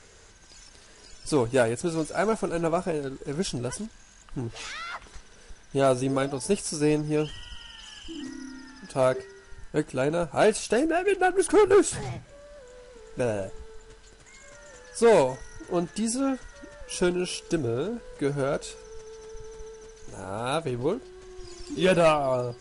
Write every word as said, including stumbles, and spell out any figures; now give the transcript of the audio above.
So, ja, jetzt müssen wir uns einmal von einer Wache er erwischen lassen. Hm. Ja, sie meint uns nicht zu sehen hier. Guten Tag. Hey, Kleiner. Halt, stehen bleiben im Namen des Königs! Bäh. So, und diese schöne Stimme gehört... Na, wem wohl? Ihr da!